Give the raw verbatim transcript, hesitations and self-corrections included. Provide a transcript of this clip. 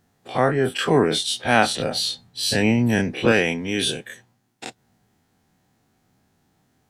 Party of tourists passed us, singing and playing music.